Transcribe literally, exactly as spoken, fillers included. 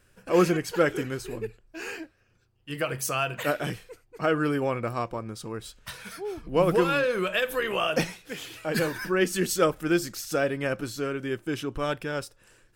I wasn't expecting this one. You got excited. I, I, I really wanted to hop on this horse. Welcome. Whoa, everyone. I know. Brace yourself for this exciting episode of the official podcast